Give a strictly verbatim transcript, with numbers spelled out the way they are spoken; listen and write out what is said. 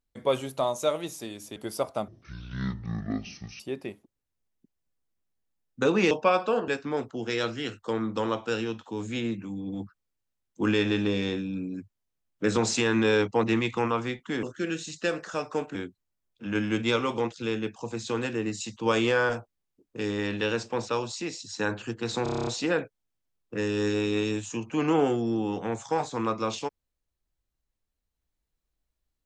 C'est pas juste un service, c'est c'est que sorte un pilier de la société. Ben oui, il faut pas attendre honnêtement pour réagir, comme dans la période Covid ou, ou les, les, les, les anciennes euh, pandémies qu'on a vécues. Pour que le système craque un peu, le, le dialogue entre les, les professionnels et les citoyens et les responsables aussi, c'est c'est un truc essentiel. Et surtout, nous, où- en France, on a de la chance.